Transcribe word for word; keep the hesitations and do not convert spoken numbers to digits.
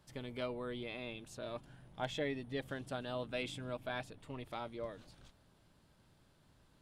it's going to go where you aim. So I'll show you the difference on elevation real fast at twenty-five yards.